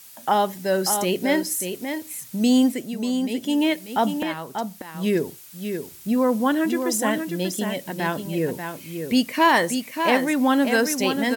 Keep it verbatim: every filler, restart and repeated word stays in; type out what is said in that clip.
of those of statements those statements means that you means are making, it, making about it about you. You. You are one hundred percent making it about you. About you. Because, because every one of those statements,